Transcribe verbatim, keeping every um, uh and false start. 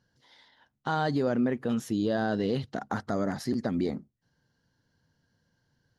a llevar mercancía de esta hasta Brasil también.